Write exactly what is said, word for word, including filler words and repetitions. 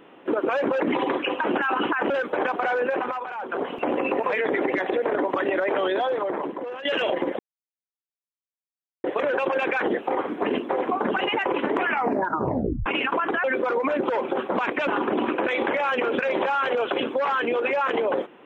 ¿Sabes cuál es? Trabajar para venderla más barata. ¿Hay notificaciones de los compañeros? ¿Hay novedades o no? Todavía no. Bueno, estamos en la calle. ¿Cuál es la situación? El único argumento, pasar veinte años, treinta años, cinco años, diez años.